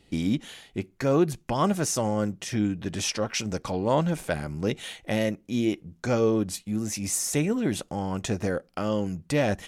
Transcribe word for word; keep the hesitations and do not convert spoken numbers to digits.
it goads Boniface on to the destruction of the Colonna family, and it goads Ulysses' sailors on to their own death.